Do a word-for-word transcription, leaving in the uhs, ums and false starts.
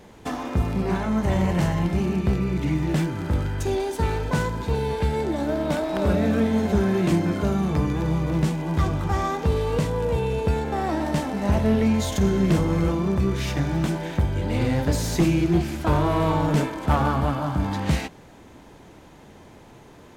Now that I need you, tears on my pillow. Wherever you go, I cry me a river that leads to your ocean. You never see me fall apart.